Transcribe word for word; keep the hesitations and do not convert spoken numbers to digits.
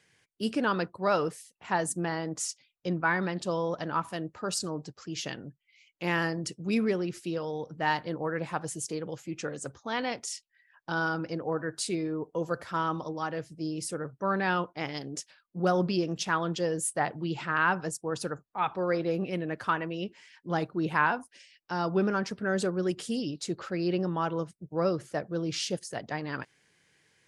economic growth has meant environmental and often personal depletion. And we really feel that in order to have a sustainable future as a planet, um, in order to overcome a lot of the sort of burnout and well-being challenges that we have as we're sort of operating in an economy like we have, uh, women entrepreneurs are really key to creating a model of growth that really shifts that dynamic.